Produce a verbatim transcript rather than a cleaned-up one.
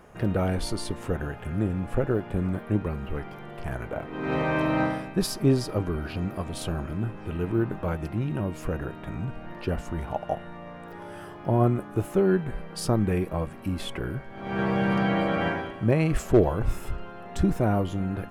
Diocese of Fredericton in Fredericton, New Brunswick, Canada. This is a version of a sermon delivered by the Dean of Fredericton, Jeffrey Hall, on the third Sunday of Easter, May fourth, two thousand